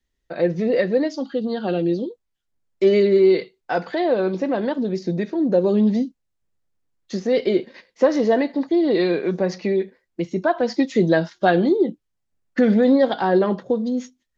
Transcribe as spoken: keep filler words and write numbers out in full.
Elle, ve- elle venait sans prévenir à la maison. Et après, euh, tu sais, ma mère devait se défendre d'avoir une vie. Tu sais, et ça, j'ai jamais compris euh, euh, parce que, mais c'est pas parce que tu es de la famille que venir à l'improviste.